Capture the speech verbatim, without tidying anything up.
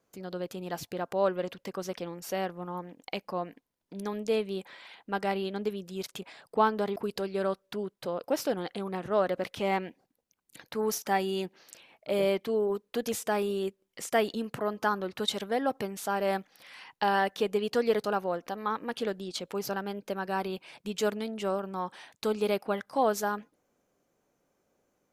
dove tieni l'aspirapolvere, tutte cose che non servono. Ecco, non devi, magari, non devi dirti quando arrivo qui toglierò tutto. Questo è un, è un errore perché tu stai, eh, tu, tu ti stai, stai improntando il tuo cervello a pensare eh, che devi togliere tutto alla volta, ma, ma chi lo dice? Puoi solamente magari di giorno in giorno togliere qualcosa